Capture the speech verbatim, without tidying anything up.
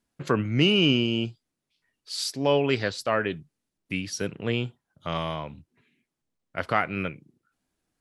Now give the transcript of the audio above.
for me, slowly has started decently. Um, I've gotten